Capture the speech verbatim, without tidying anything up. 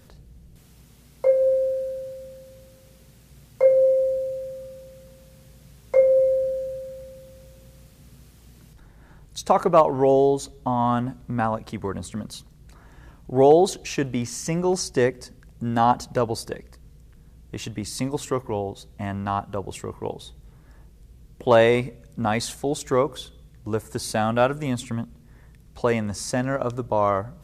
Let's talk about rolls on mallet keyboard instruments. Rolls should be single-sticked, not double-sticked. They should be single-stroke rolls and not double-stroke rolls. Play nice full strokes, lift the sound out of the instrument, play in the center of the bar